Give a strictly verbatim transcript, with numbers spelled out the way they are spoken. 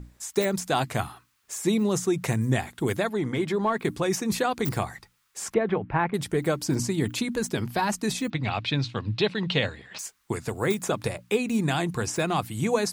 Stamps dot com. Seamlessly connect with every major marketplace and shopping cart. Schedule package pickups and see your cheapest and fastest shipping options from different carriers. With rates up to eighty-nine percent off U S